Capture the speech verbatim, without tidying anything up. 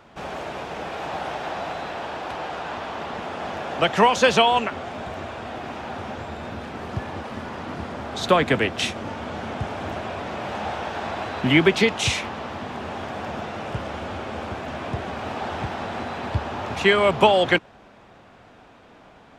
The cross is on. Stojkovic. Ljubicic. Pure ball control.